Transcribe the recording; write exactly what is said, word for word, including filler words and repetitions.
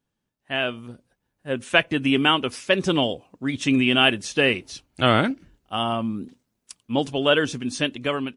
have affected the amount of fentanyl reaching the United States. All right. Um, multiple letters have been sent to government